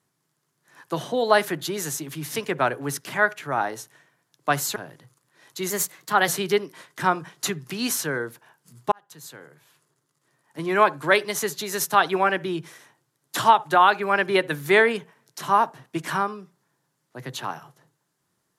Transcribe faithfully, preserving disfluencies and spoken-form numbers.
The whole life of Jesus, if you think about it, was characterized by servanthood. Jesus taught us he didn't come to be served, but to serve. And you know what greatness is? Jesus taught you want to be top dog, you want to be at the very top, become like a child.